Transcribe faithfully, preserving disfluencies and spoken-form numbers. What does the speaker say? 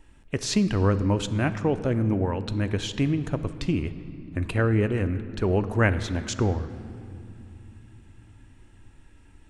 It seemed to her the most natural thing in the world to make a steaming cup of tea and carry it in to old Grannis next door.